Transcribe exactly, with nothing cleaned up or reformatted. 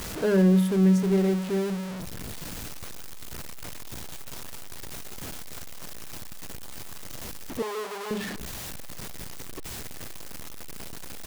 e, sürmesi gerekiyor.